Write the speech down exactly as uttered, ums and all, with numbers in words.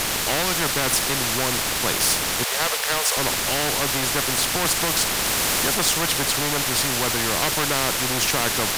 all of your bets in one place. If you have accounts on all of these different sports books, you have to switch between them to see whether you're up or not. You lose track of